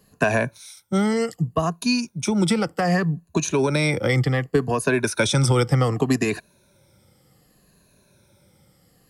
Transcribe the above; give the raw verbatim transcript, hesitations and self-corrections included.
है। उम, बाकी जो मुझे लगता है कुछ लोगों ने इंटरनेट पे बहुत सारे डिस्कशंस हो रहे थे, मैं उनको भी देख